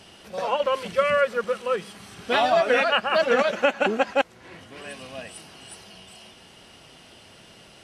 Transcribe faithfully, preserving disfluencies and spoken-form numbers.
Oh, hold on, my gyros are a bit loose. No, oh, that'll be right. That'll be right.